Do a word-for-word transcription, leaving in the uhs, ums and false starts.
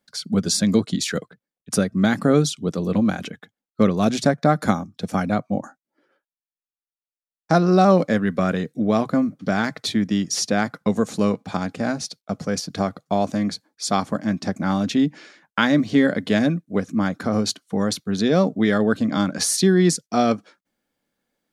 with a single keystroke. It's like macros with a little magic. Go to Logitech dot com to find out more. Hello, everybody. Welcome back to the Stack Overflow podcast, a place to talk all things software and technology. I am here again with my co-host, Forrest Brazil. We are working on a series of